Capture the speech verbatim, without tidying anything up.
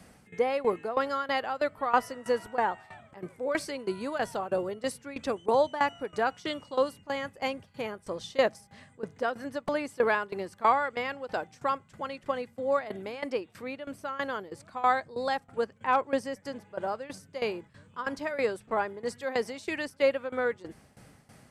They were going on at other crossings as well, and forcing the U S auto industry to roll back production, close plants, and cancel shifts. With dozens of police surrounding his car, a man with a Trump twenty twenty-four and Mandate Freedom sign on his car left without resistance, but others stayed. Ontario's Prime Minister has issued a state of emergency.